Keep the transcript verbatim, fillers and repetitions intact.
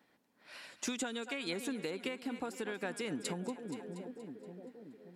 주 전역에 예순네 개 캠퍼스를 가진 전국